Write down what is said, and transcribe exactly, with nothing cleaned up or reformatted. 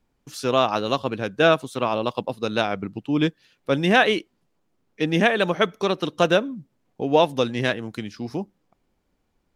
صراع على لقب الهداف وصراع على لقب أفضل لاعب بالبطولة. فالنهائي النهائي لمحب كرة القدم هو أفضل نهائي ممكن يشوفه.